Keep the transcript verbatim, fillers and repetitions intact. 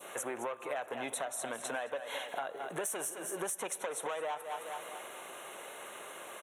as we look at the New Testament tonight. But uh, this is this takes place right after